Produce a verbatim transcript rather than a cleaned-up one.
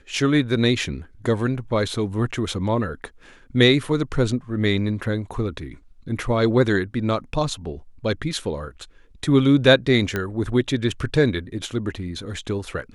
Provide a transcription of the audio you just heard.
Surely the nation, governed by so virtuous a monarch, may for the present remain in tranquillity, and try whether it be not possible, by peaceful arts, to elude that danger with which it is pretended its liberties are still threatened.